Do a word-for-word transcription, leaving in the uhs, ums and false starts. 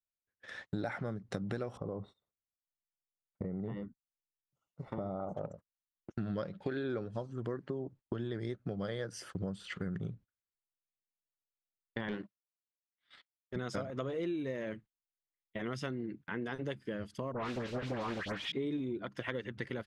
اللحمة متبلة وخلاص. فاهمني؟ تمام. ف فاهم. مم- كل محافظة برضو، كل بيت مميز في مصر. فاهمني؟ فعلا. انا صراحة، طب ايه ال... يعني مثلا عند عندك فطار وعندك غدا وعندك عشاء، ايه ال- اكتر حاجه بتحب تاكلها